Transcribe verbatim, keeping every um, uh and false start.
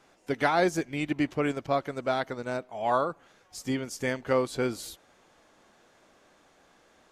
the guys that need to be putting the puck in the back of the net are. Steven Stamkos has